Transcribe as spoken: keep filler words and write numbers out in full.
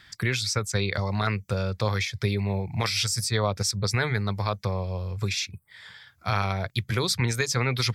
Скоріше за все, цей елемент того, що ти йому можеш асоціювати себе з ним, він набагато вищий. А, і плюс, мені здається, вони дуже